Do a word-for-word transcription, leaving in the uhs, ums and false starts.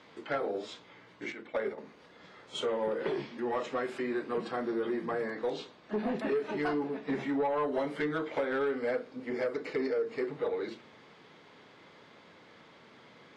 the pedals, you should play them. So if you watch my feet at no time to delete my ankles. If you if you are a one-finger player and that you have the ca uh, capabilities,